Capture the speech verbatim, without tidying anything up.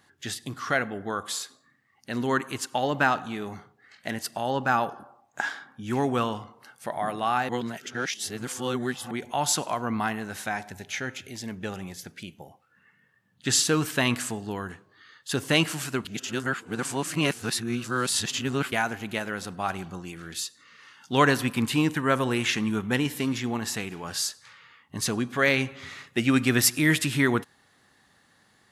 just incredible works. And Lord, it's all about you, and it's all about your will for our lives. We're not church, we also are reminded of the fact that the church isn't a building, it's the people. Just so thankful, Lord. So thankful for the gather together as a body of believers. Lord, as we continue through Revelation, you have many things you want to say to us. And so we pray that you would give us ears to hear what